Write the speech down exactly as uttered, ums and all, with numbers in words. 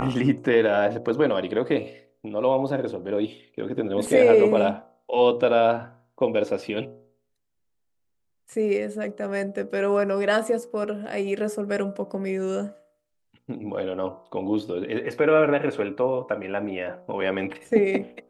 Literal. Pues bueno, Ari, creo que no lo vamos a resolver hoy. Creo que tendremos que dejarlo Sí, para otra conversación. sí, exactamente. Pero bueno, gracias por ahí resolver un poco mi duda. Bueno, no, con gusto. E- espero haberla resuelto también la mía, obviamente. Sí.